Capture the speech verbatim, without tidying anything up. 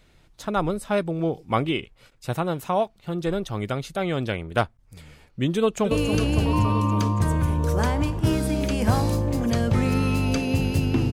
차남은 사회복무 만기, 재산은 사억, 현재는 정의당 시당위원장입니다. 음. 민주노총